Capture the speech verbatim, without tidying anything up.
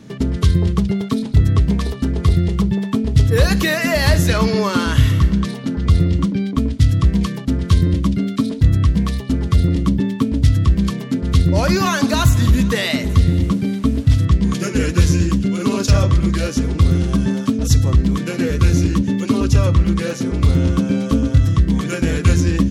Eke eze nwa Oil and Gas Limited. Udene desi, we no chabulu gese nwa. Asipam udene desi, we no chabulu gese nwa.